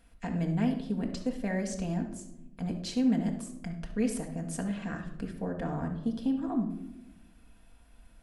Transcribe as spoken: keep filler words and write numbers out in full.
At midnight, he went to the fairies' dance, and at two minutes and three seconds and a half before dawn, he came home.